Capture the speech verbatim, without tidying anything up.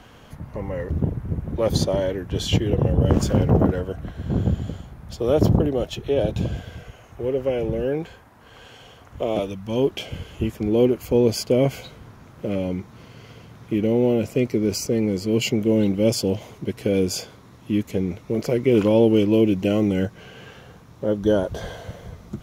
on my left side or just shoot on my right side or whatever. So that's pretty much it. What have I learned? Uh, the boat, you can load it full of stuff. Um, you don't want to think of this thing as ocean-going vessel, because you can, once I get it all the way loaded down there, I've got